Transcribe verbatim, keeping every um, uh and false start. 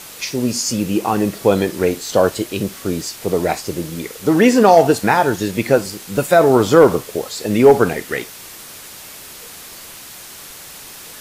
actually see the unemployment rate start to increase for the rest of the year. The reason all of this matters is because the Federal Reserve, of course, and the overnight rate.